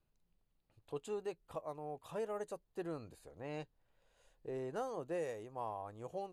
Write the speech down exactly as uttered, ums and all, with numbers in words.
途中でか、あの、変えられちゃってるんですよね。えー、なので、今、日本